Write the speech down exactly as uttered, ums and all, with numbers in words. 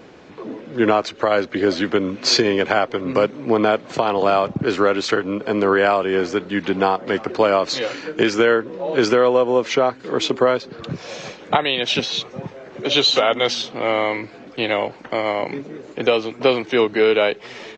you're not surprised because you've been seeing it happen. Mm-hmm. But when that final out is registered and, and the reality is that you did not make the playoffs, yeah. is there is there a level of shock or surprise? I mean, it's just it's just sadness. Um, you know, um, it doesn't doesn't feel good. I